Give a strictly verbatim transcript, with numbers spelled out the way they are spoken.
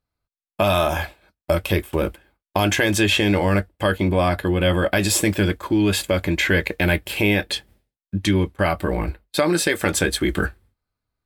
uh, a kickflip on transition or on a parking block or whatever. I just think they're the coolest fucking trick, and I can't do a proper one. So I'm going to say front side sweeper.